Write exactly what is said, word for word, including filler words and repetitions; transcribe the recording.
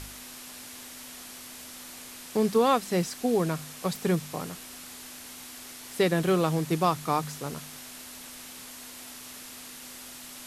Hon tog av sig skorna och strumporna. Sedan rullade hon tillbaka axlarna.